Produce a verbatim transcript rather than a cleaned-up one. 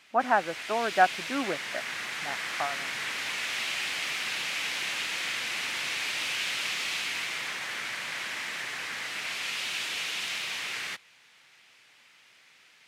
What has a story got to do with this? Asked Carmen.